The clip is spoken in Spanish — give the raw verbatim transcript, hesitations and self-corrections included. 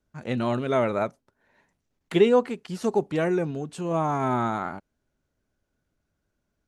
Enorme, la verdad. Creo que quiso copiarle mucho a